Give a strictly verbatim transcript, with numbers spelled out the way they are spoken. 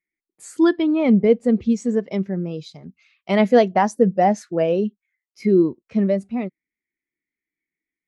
slipping in bits and pieces of information. And I feel like that's the best way to convince parents.